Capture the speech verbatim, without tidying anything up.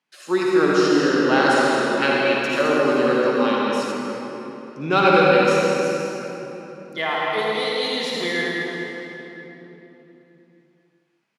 Free throw shooter Lazarus having a terrible year at the line this year. None of it makes sense. Yeah, it, it, it is weird.